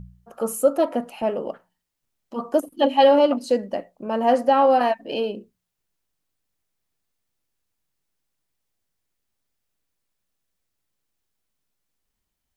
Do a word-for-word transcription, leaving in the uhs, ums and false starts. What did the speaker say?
قصتها كانت حلوة. فالقصة الحلوة هي اللي بتشدك، ملهاش دعوة بإيه.